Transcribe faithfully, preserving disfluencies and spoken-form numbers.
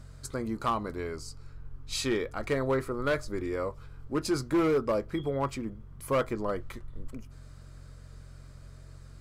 First thing you comment is, shit, I can't wait for the next video, which is good. Like, people want you to fucking like